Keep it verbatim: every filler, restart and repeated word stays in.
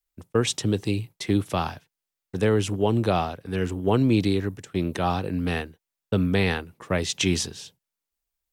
in First Timothy two five. For there is one God, and there is one mediator between God and men, the man Christ Jesus.